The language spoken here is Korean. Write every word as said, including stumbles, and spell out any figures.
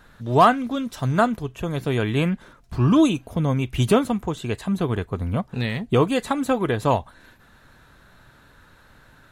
무안군 전남도청에서 열린 블루 이코노미 비전 선포식에 참석을 했거든요. 네. 여기에 참석을 해서